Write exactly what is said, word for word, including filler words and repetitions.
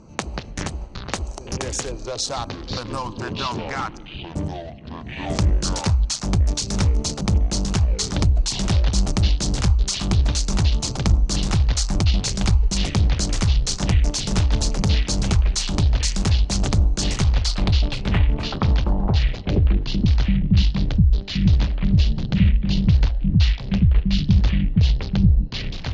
This is the shot for those that don't got.